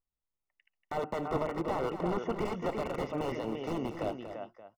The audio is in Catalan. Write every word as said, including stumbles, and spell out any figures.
El pentobarbital no s'utilitza per res més en clínica.